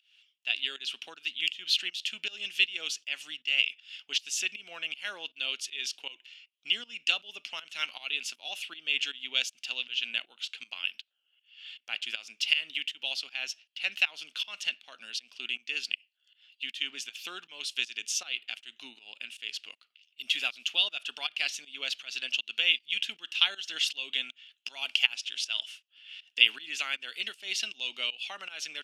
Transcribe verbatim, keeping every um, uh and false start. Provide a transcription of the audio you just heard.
That year, it is reported that YouTube streams two billion videos every day, which the Sydney Morning Herald notes is, quote, nearly double the primetime audience of all three major U S television networks combined. By two thousand ten, YouTube also has ten thousand content partners, including Disney. YouTube is the third most visited site after Google and Facebook. In two thousand twelve, after broadcasting the U S presidential debate, YouTube retires their slogan, "Broadcast Yourself." They redesigned their interface and logo, harmonizing their